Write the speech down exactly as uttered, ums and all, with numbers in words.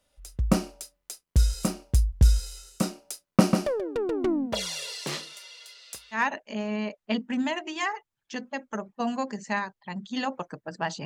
Eh, el primer día yo te propongo que sea tranquilo porque pues vas